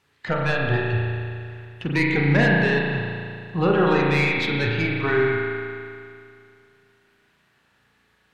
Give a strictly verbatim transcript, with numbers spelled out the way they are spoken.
Commended. To be commended literally means in the Hebrew